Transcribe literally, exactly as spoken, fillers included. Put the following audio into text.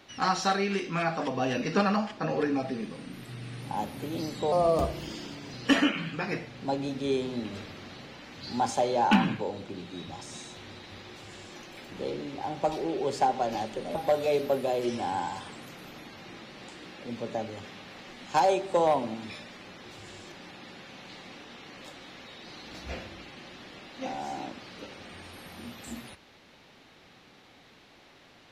uh, sarili mga kababayan. Ito na no, panoorin natin ito. At tingin ko, bakit? Magiging masaya ang buong Pilipinas. Dahil ang pag-uusapan natin ay bagay-bagay na importante. Hi Kong. Uh,